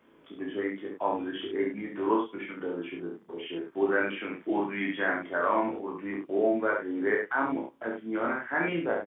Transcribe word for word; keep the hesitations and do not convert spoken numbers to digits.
که به جایی که آموزش علمی درست بهشون داده شده باشه، بردنشون اردوی جمع کرام، اردوی قوم و غیره، اما از میان همین